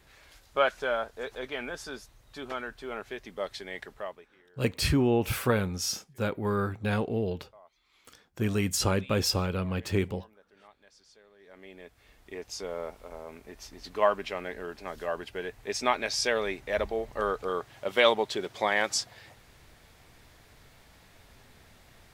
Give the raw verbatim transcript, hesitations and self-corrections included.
But uh, again, this is two hundred, two hundred fifty bucks an acre probably here. Like two old friends that were now old. They laid side by side on my table. I mean, it, it's uh, um, it's it's garbage on it, or it's not garbage, but it, it's not necessarily edible or, or available to the plants.